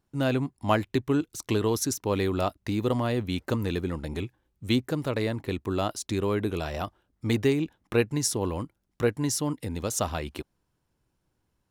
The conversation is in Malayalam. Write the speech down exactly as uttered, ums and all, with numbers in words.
എന്നിരുന്നാലും, മൾട്ടിപ്പിൾ സ്ക്ലിറോസിസ് പോലെയുള്ള തീവ്രമായ വീക്കം നിലവിലുണ്ടെങ്കിൽ, വീക്കം തടയാൻ കെൽപ്പുള്ള സ്റ്റിറോയിഡുകളായ മിഥൈൽ പ്രെഡ്നിസോലോൺ, പ്രെഡ്നിസോൺ എന്നിവ സഹായിക്കും.